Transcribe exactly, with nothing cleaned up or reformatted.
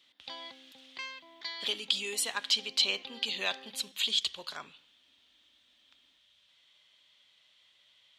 Religiöse Aktivitäten gehörten zum Pflichtprogramm.